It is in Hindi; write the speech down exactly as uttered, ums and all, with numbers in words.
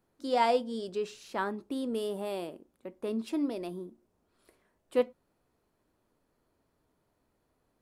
की आएगी जो शांति में है, जो टेंशन में नहीं, जो